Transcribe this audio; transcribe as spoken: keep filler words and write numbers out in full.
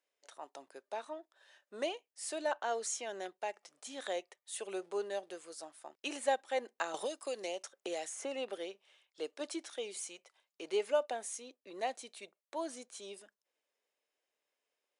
en tant que parent, mais cela a aussi un impact direct sur le bonheur de vos enfants. Ils apprennent à reconnaître et à célébrer les petites réussites et développent ainsi une attitude positive